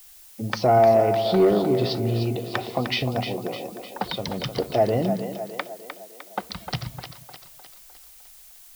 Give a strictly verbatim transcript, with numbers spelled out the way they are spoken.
Inside here, we just need a function that will go. So I'm going to put that in.